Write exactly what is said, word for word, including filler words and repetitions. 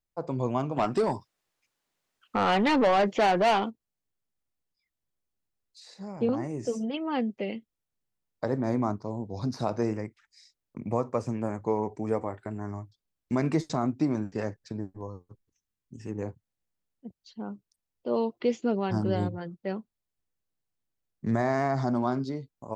तुम भगवान को मानते हो? हाँ ना, बहुत ज्यादा। अच्छा, क्यों, नाइस। तुम नहीं मानते? अरे मैं भी मानता हूँ बहुत ज्यादा ही, लाइक बहुत पसंद है मेरे को पूजा पाठ करना ना। मन की शांति मिलती है एक्चुअली बहुत, इसीलिए। अच्छा, तो किस भगवान हाँ को ज्यादा जी। मानते हो? मैं हनुमान जी